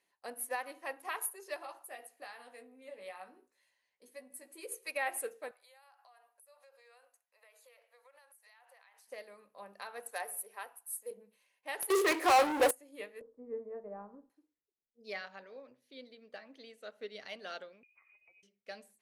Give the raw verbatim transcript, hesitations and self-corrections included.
Und zwar die fantastische Hochzeitsplanerin Miriam. Ich bin zutiefst begeistert von ihr und so berührend, welche bewundernswerte Einstellung und Arbeitsweise sie hat. Deswegen herzlich willkommen, dass du hier bist, liebe Miriam. Ja, hallo und vielen lieben Dank, Lisa, für die Einladung. Ganz